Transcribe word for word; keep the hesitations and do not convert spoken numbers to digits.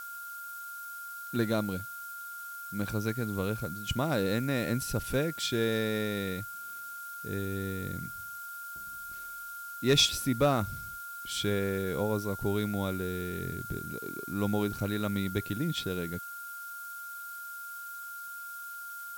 לגמרי. מחזק את דבריך. תשמע, אין, אין ספק ש... יש סיבה שאור הזרקורים הוא על... לא מוריד חלילה מבקי לינץ' לרגע.